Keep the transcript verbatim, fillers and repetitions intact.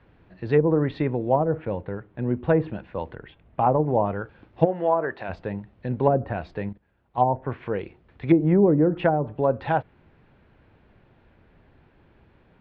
is able to receive a water filter and replacement filters, bottled water, home water testing, and blood testing, all for free. To get you or your child's blood tested,